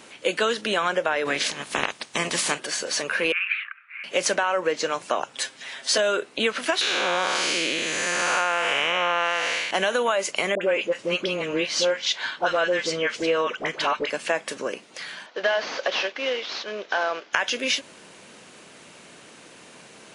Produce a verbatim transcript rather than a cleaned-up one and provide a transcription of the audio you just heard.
It goes beyond evaluation of fact into synthesis and creation. It's about original thought. So your professional and otherwise integrate the thinking and research of others in your field and topic effectively. Thus, attribution, um, attribution